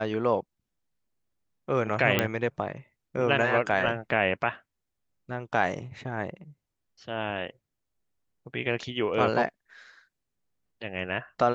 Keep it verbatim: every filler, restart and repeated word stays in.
ยุโรปเออเนาะไก่ทำไมไม่ได้ไปเออนั่งรถน่าจะไกลนั่งไก่ปะนั่งไก่ใช่ใช่พี่ก็คิดอยู่เออเพราะตอนแรกยังไงนะ